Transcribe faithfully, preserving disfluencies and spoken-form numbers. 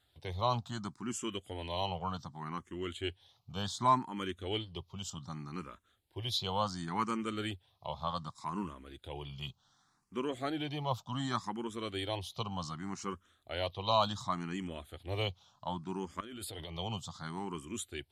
تهران کې د پولیسو د قومندانانو غونډې ته په وینا کې وویل چې د اسلام عملي کول د پولیسو دنده نه ده. پولیس یوازې یوه دنده لري او هغه د قانون عملي کول دي. د روحاني له دې مفکورې یا خبرو سره د ایران ستر مذهبي مشر آیت الله علي خامنه‌ای موافق نه ده او د روحاني له څرګندونو څخه یوه ورځ وروسته